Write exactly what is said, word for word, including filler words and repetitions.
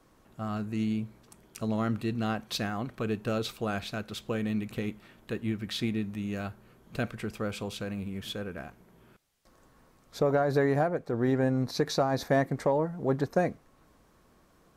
uh, the alarm did not sound, but it does flash that display to indicate that you've exceeded the uh, temperature threshold setting you set it at. So guys, there you have it, the Reven six size fan controller. What'd you think?